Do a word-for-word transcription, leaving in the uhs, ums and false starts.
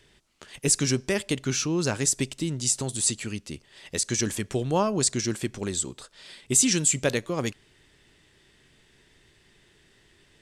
Est-ce que je perds quelque chose à respecter une distance de sécurité? Est-ce que je le fais pour moi ou est-ce que je le fais pour les autres? Et si je ne suis pas d'accord avec